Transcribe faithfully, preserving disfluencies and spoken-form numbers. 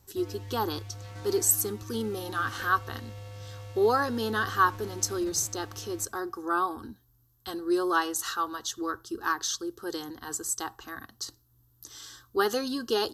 if you could get it, but it simply may not happen. Or it may not happen until your stepkids are grown and realize how much work you actually put in as a step parent. Whether you get